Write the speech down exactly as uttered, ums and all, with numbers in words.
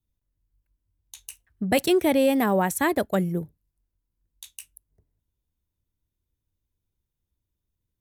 Baƙin kare yana wasa da ƙwallo.